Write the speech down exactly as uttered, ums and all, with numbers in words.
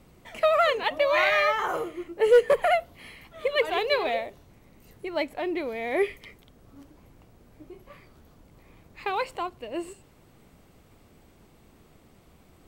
Come on, underwear! Wow. He likes what underwear. He likes underwear. How do I stop this?